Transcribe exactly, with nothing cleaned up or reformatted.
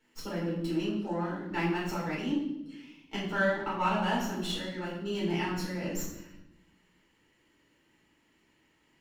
It's what I've been doing for nine months already. And for a lot of us, I'm sure you're like me, and the answer is